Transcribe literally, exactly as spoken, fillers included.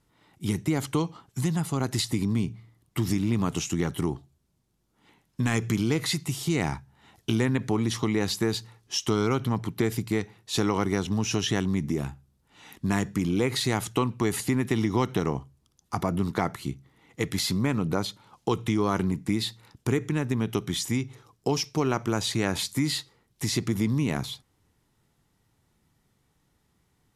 γιατί αυτό δεν αφορά τη στιγμή του διλήμματος του γιατρού. Να επιλέξει τυχαία, λένε πολλοί σχολιαστές στο ερώτημα που τέθηκε σε λογαριασμούς social media. Να επιλέξει αυτόν που ευθύνεται λιγότερο, απαντούν κάποιοι, επισημαίνοντας ότι ο αρνητής πρέπει να αντιμετωπιστεί ως πολλαπλασιαστής της επιδημίας.